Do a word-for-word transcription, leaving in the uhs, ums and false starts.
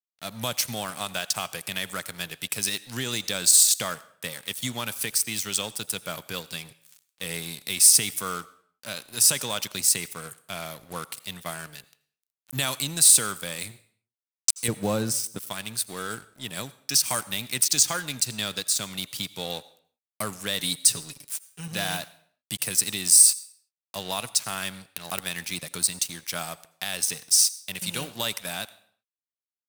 uh, much more on that topic, and I recommend it because it really does start there. If you want to fix these results, it's about building a a safer, uh, a psychologically safer uh, work environment. Now, in the survey, it was, the findings were, you know, disheartening. It's disheartening to know that so many people are ready to leave. Mm-hmm. That because it is a lot of time and a lot of energy that goes into your job as is. And if you mm-hmm. don't like that,